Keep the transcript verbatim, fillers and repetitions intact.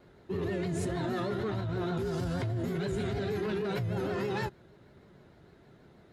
bersama. Masih kita